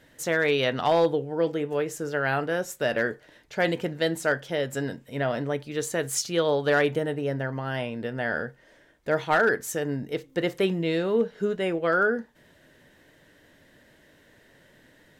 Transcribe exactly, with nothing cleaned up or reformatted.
and all the worldly voices around us that are trying to convince our kids and, you know, and like you just said, steal their identity and their mind and their their hearts. And if, but if they knew who they were,